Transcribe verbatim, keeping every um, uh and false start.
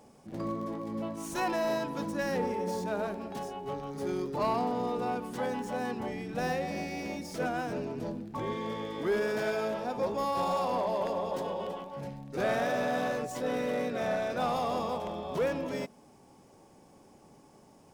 Send invitations to all our friends and relations. We'll have a ball, dancing and all when we